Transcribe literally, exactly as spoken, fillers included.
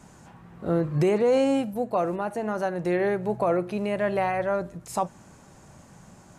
धेरै बुकहरुमा चाहिँ नजाने धेरै बुकहरु किनेर ल्याएर सब